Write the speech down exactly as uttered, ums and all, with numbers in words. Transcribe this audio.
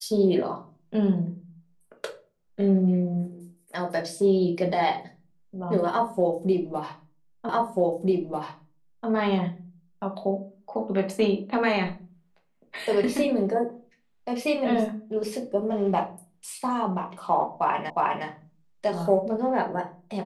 ชีเหรออืมอืมเอาเป๊ปซี่ก็ได้เหรอหรือว่าเอาโค้กดิบวะเอาโค้กดิบวะทำไมอ่ะเอาโค้กโค้กหรือเป๊ปซี่ทำไมอ่ะ แต่เป๊ปซี่มันก็เป๊ปซี่ มันเออรู้สึกว่ามันแบบซ่าบาดคอกว่านะแต่เหรอโค้กมันก็แบบว่าแอบ